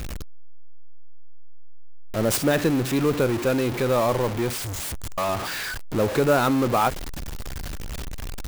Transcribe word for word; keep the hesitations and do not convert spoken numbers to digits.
انا سمعت ان في لوتري تاني كده قرب يفتح، لو كده يا عم بعت